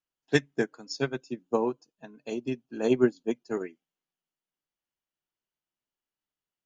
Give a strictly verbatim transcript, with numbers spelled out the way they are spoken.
Split the Conservative vote and aided Labour's victory.